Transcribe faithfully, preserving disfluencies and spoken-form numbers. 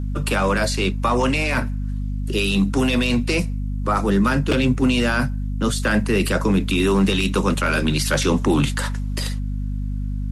que ahora se pavonea eh, impunemente bajo el manto de la impunidad, no obstante de que ha cometido un delito contra la administración pública.